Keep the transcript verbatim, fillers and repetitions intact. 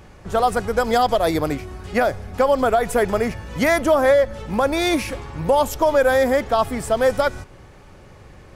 चला सकते थे हम। यहां पर आइए मनीष, यह come on my right side Manish. ये जो है मनीष मॉस्को में रहे हैं काफी समय तक,